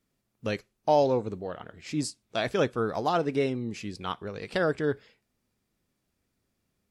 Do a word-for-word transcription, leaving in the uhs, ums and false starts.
like all over the board on her. She's, I feel like for a lot of the game, she's not really a character.